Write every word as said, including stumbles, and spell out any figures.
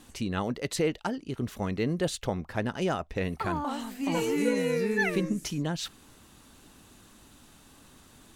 Tina, und erzählt all ihren Freundinnen, dass Tom keine Eier abpellen kann. Oh, wie süß. Finden Tinas